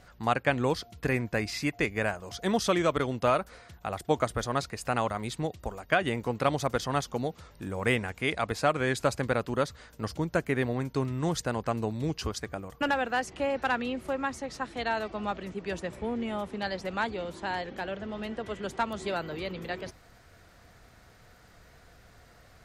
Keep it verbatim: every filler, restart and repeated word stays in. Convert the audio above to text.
marcan los treinta y siete grados. Hemos salido a preguntar a las pocas personas que están ahora mismo por la calle. Encontramos a personas como Lorena, que a pesar de estas temperaturas nos cuenta que de momento no está notando mucho este calor. No, la verdad es que para mí fue más exagerado como a principios de junio, finales de mayo. O sea, el calor de momento pues lo estamos llevando bien y mira que